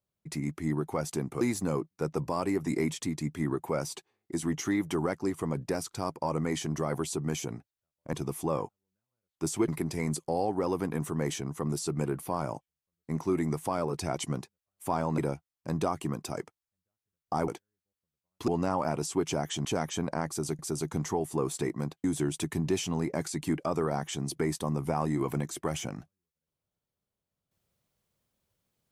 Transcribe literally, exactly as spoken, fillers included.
H T T P request input. Please note that the body of the H T T P request is retrieved directly from a desktop automation driver submission and to the flow. The switch contains all relevant information from the submitted file, including the file attachment, file data, and document type. I would will now add a switch action. Action acts as a, as a control flow statement users to conditionally execute other actions based on the value of an expression.